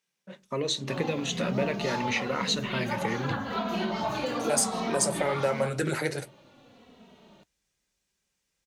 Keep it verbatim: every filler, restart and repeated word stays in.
خلاص أنت كده مستقبلك يعني مش هيبقى أحسن حاجة، فاهمني؟ للاسف للاسف فعلا ده من ضمن الحاجات اللي